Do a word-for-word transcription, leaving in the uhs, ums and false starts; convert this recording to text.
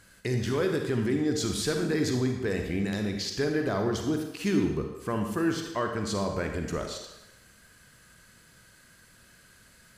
Enjoy the convenience of seven days a week banking and extended hours with Cube from First Arkansas Bank and Trust.